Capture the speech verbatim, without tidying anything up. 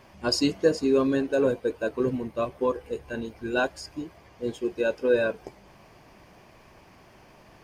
Asiste asiduamente a los espectáculos montados por Stanislavski en su Teatro de Arte.